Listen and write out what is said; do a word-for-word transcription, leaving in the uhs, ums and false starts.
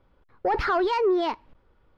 我讨厌你。